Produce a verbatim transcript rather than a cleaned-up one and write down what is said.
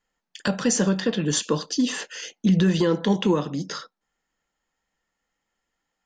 Après sa retraite de sportif, il devient tantôt arbitre.